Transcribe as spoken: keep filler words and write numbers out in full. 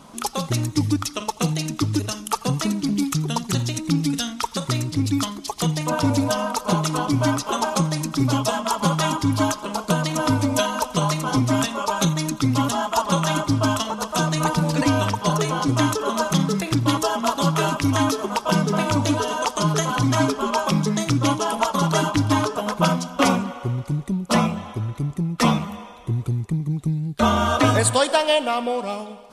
Estoy tan enamorado